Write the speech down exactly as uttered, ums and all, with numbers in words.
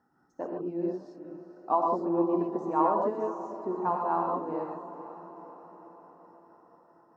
that we use. Also, we will need a physiologist to help out with